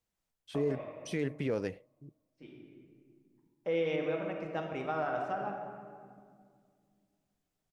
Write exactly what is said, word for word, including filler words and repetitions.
Soy Ok, el, soy el pío de. sí. Eh, voy a poner que está privada la sala.